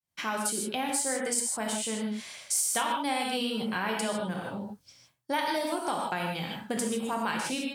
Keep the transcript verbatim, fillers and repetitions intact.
How to answer this question? Stop nagging. I don't know. และ level ต่อไปเนี่ยมันจะมีความหมายที่